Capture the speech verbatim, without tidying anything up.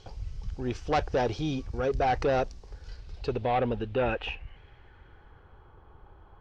reflect that heat right back up to the bottom of the Dutch.